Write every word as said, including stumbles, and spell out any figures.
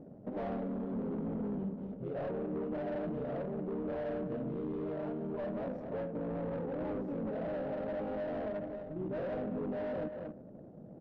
بأرضنا بأرضنا جميعا ومسكت رؤوسنا بلادنا